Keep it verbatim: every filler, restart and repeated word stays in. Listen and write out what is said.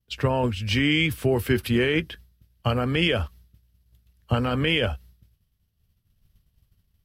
Strong's G four fifty-eight, anemia, anemia.